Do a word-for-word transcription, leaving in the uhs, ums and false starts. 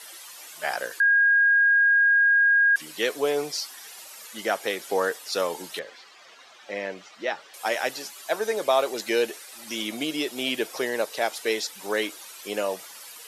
matter. If you get wins, you got paid for it, so who cares? And yeah, I, I just, everything about it was good. The immediate need of clearing up cap space, great. You know,